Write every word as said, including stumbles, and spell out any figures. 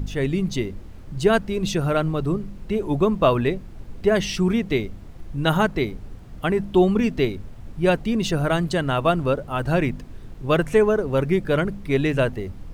शैलींचे ज्या तीन शहरांमधून ते उगम पावले त्या शुरी-ते, नहा-ते आणि तोमरी-ते या तीन शहरांच्या नावांवर आधारित वरचेवर वर्गीकरण केले जाते.